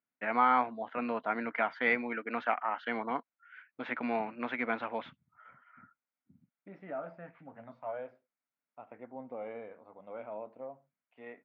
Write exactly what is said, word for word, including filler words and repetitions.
y además mostrando también lo que hacemos y lo que no sa hacemos, ¿no? No sé cómo no sé qué pensás vos. Sí, sí, a veces es como que no sabes hasta qué punto es, o sea, cuando ves a otro, qué,